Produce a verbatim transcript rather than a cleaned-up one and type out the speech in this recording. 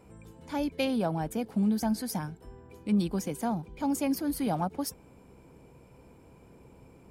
타이베이 영화제 공로상 수상은 이곳에서 평생 손수 영화 포스터